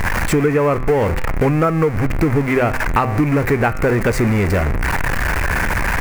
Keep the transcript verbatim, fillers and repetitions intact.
চলে যাওয়ার পর অন্যান্য ভুক্তভোগীরা আব্দুল্লাহকে ডাক্তারের কাছে নিয়ে যান।